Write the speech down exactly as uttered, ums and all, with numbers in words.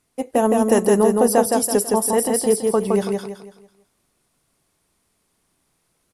permit à de nombreux artistes français de s'y produire.